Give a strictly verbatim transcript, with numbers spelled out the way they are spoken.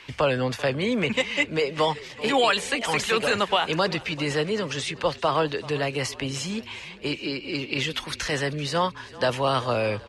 Pas le nom de famille, mais, mais bon. Nous, on le sait que c'est Claudine Roy. Et moi, depuis des années, donc, je suis porte-parole de, de la Gaspésie et, et, et je trouve très amusant d'avoir euh,